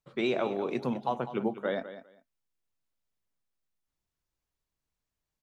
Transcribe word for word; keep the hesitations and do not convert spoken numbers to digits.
في ايه او ايه طموحاتك لبكره يعني؟